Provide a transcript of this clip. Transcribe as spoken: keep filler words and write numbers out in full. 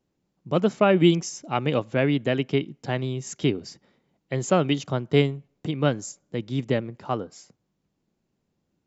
butterfly wings are made of very delicate tiny scales, and some of which contain pigments that give them colours